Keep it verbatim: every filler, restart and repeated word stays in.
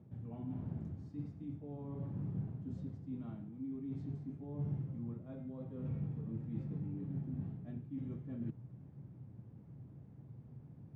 from sixty-four to sixty-nine. When you reach sixty-four, you will add water to increase the humidity and keep your temperature.